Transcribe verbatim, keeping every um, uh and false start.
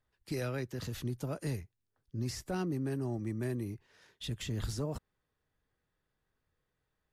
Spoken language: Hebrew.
כי הרי תכף נתראה. נסתה ממנו וממני שכשאחזור